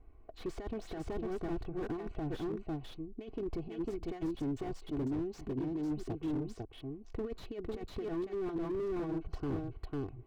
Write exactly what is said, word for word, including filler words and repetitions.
She set herself to work after her own fashion, making to him suggestions as to the news and evening receptions, to which he objected only on only one of time.